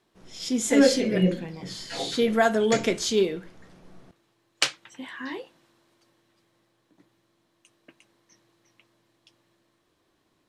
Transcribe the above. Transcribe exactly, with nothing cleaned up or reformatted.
She says she would finish. She'd rather look at you. Say hi.